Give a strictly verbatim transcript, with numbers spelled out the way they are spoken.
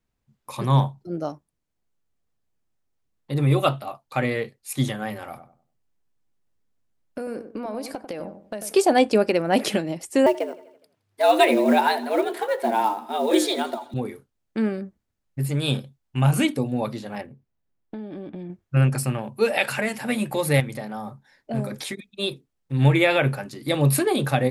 かな。なんだ。え、でもよかった。カレー好きじゃないなら。うん、まあ美味しかったよ。好きじゃないっていうわけでもないけどね。普通だけど。いや、わかるよ。俺、あ、俺も食べたら、あ、美味しいなとは思うよ。うん。別に、まずいと思うわけじゃないの。うんうんうん。なんかその、うえ、カレー食べに行こうぜ、みたいな、なんかうん。急に盛り上がる感じ。いや、もう常にカレ